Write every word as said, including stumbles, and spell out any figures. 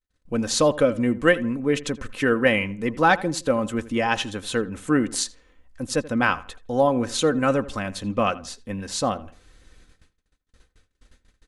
When the Sulka of New Britain wished to procure rain, they blackened stones with the ashes of certain fruits and set them out, along with certain other plants and buds, in the sun.